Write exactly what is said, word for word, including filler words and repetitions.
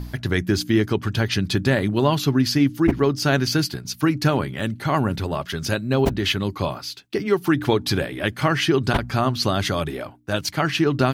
Activate this vehicle protection today. Will also receive free roadside assistance, free towing, and car rental options at no additional cost. Get your free quote today at carshield dot com slash audio. That's carshield dot com.